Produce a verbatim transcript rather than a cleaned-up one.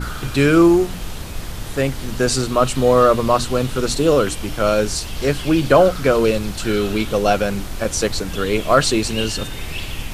I do think that this is much more of a must-win for the Steelers, because if we don't go into Week eleven at six and three, our season is